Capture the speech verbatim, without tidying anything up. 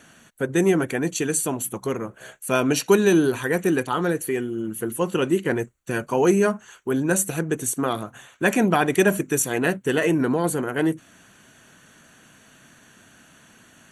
فالدنيا ما كانتش لسه مستقرة. فمش كل الحاجات اللي اتعملت في ال- في الفترة دي كانت قوية والناس تحب تسمعها. لكن بعد كده في التسعينات تلاقي ان معظم اغاني